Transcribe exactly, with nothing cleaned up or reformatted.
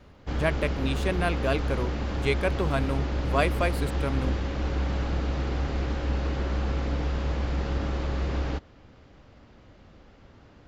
ਜਾਂ ਟੈਕਨੀਸ਼ੀਅਨ ਨਾਲ ਗੱਲ ਕਰੋ ਜੇਕਰ ਤੁਹਾਨੂੰ ਵਾਈ ਫਾਈ ਸਿਸਟਮ ਨੂੰ